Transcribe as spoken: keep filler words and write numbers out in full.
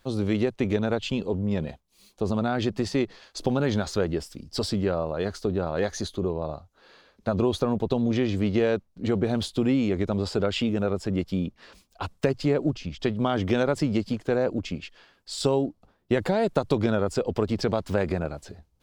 vidět ty generační obměny. To znamená, že ty si vzpomeneš na své dětství, co jsi dělala, jak jsi to dělala, jak jsi studovala. Na druhou stranu potom můžeš vidět, že během studií, jak je tam zase další generace dětí a teď je učíš. Teď máš generaci dětí, které učíš. Jsou, jaká je tato generace oproti třeba tvé generaci?